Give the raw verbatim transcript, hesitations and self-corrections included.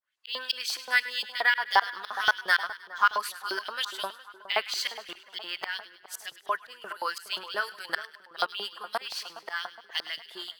ꯏꯪ ꯂꯤꯁꯤꯡ ꯑꯅꯤ ꯇꯔꯥꯗ ꯃꯍꯥꯛꯅ ꯍꯥꯎꯁꯐꯨꯜ ꯑꯃꯁꯨꯡ ꯑꯦꯛꯁꯟ ꯔꯤꯄ꯭ꯂꯦꯗ ꯁꯄꯣꯔꯇꯤꯡ ꯔꯣꯜꯁꯤꯡ ꯂꯧꯗꯨꯅ ꯃꯃꯤ ꯀꯨꯝꯍꯩꯁꯤꯡꯗ ꯍꯜꯂꯛꯈꯤ꯫